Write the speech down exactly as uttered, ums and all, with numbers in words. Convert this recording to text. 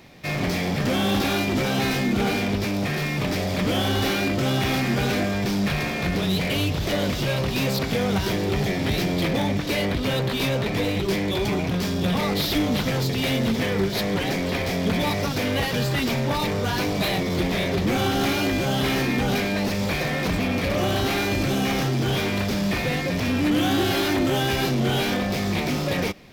Girl, I know you won't get luckier the way you'll go. Your horseshoes rusty and your mirrors cracked. You walk on the ladders, then you walk right back. You better run, run, run. Run, run, run. You better run, run, run.